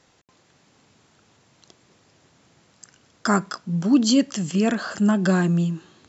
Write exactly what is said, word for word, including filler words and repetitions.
как будет вверх ногами